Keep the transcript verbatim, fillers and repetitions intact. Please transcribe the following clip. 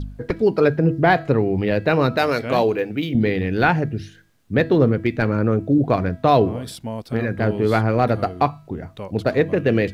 Te kuuntelette nyt Batroomia ja tämä on tämän okay. kauden viimeinen lähetys. Me tulemme pitämään noin kuukauden tauon. Meidän täytyy vähän ladata akkuja, mutta ette te meistä